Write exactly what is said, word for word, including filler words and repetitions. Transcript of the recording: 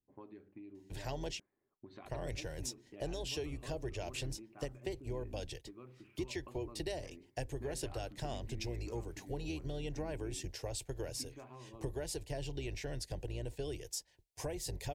how much car insurance, and they'll show you coverage options that fit your budget. Get your quote today at Progressive dot com to join the over twenty-eight million drivers who trust Progressive. Progressive Casualty Insurance Company and Affiliates. Price and coverage.